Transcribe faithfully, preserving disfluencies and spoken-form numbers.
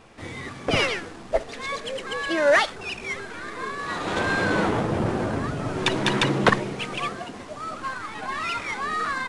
You're right.